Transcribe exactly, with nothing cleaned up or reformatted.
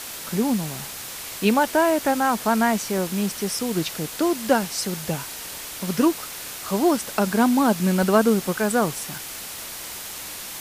Клюнула. И мотает она Афанасия вместе с удочкой туда-сюда. Вдруг хвост огромадный над водой показался.